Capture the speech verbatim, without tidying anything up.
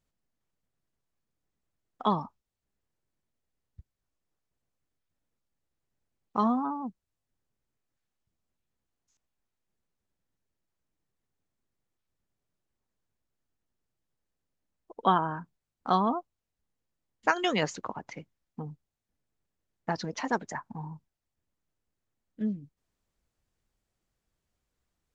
어, 아, 와, 어? 쌍용이었을 것 같아. 어, 나중에 찾아보자. 어, 음,